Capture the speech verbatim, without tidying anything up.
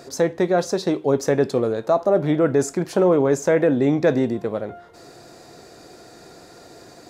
Website থেকে আসছে সেই ওয়েবসাইটে চলে যায়। তো আপনারা ভিডিও ডেসক্রিপশনে ওই ওয়েবসাইটের লিঙ্কটা দিয়ে দিতে পারেন।